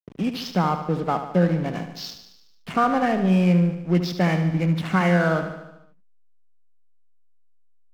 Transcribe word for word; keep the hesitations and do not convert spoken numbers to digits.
Each stop was about thirty minutes. Tom and Eileen would spend the entire